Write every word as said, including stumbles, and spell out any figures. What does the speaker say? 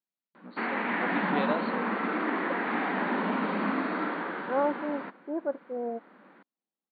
No sé si quisieras. No, sí, sí, porque